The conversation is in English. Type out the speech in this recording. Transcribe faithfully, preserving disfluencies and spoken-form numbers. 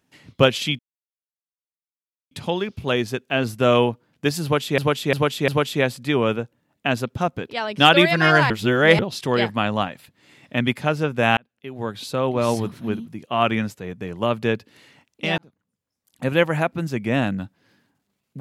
but she totally plays it as though this is what she has, what she has, what she has, what she has to deal with as a puppet. Yeah, like not even her, her yeah. real story yeah. of my life. And because of that, it worked so well so with, with the audience. They they loved it. And yeah. if it ever happens again,